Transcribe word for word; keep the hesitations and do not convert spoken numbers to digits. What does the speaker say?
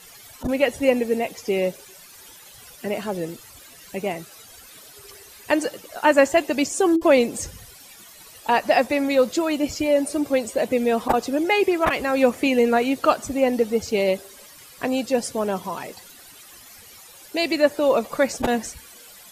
And we get to the end of the next year, and it hasn't, again. And as I said, there'll be some points uh, that have been real joy this year and some points that have been real hardship. And maybe right now you're feeling like you've got to the end of this year and you just want to hide. Maybe the thought of Christmas